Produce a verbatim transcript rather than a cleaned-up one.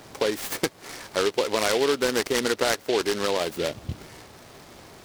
replaced. I repl- when I ordered them, it came in a pack four. Didn't realize that.